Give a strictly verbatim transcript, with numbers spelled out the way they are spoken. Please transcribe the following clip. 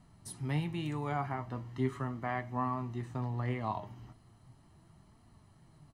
Maybe you will have the different background, different layout.